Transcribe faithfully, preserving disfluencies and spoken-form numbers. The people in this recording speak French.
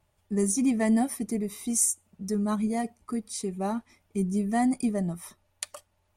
Vassili Ivanov était le fils de Maria Koitcheva et d'Ivan Ivanov.